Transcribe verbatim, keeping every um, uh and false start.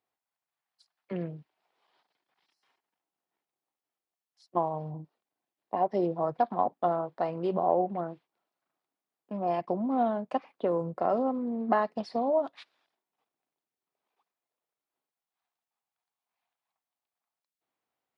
Ừm. Ờ, tao thì hồi cấp một, ờ, toàn đi bộ mà. Nhà cũng, ơ, cách trường cỡ, ưm, ba cây số á.